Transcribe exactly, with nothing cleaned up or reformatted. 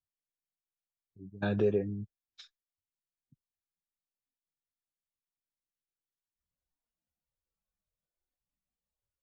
Rica ederim.